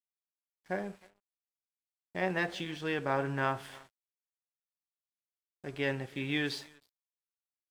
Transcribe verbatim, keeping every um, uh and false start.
Okay. And that's usually about enough. Again, if you use